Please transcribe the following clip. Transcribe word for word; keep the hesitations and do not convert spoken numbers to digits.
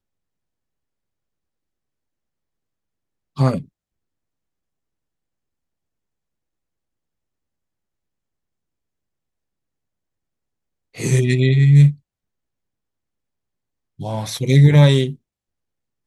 はい。へえ。まあ、それぐらい。